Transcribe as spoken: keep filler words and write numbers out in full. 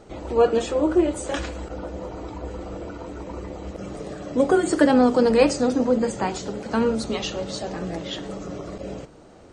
Вот наша луковица. Луковицу, когда молоко нагреется, нужно будет достать, чтобы потом смешивать все там дальше.